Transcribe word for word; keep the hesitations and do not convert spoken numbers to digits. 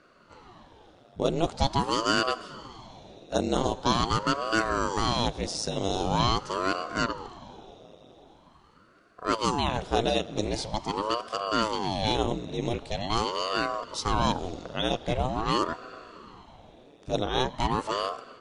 والنكتة في ذلك أنه قال من لله في السماوات والأرض، وجميع الخلائق بالنسبة لملك الله هم لملك الله سواء عاقل أو غيره، فالعاقل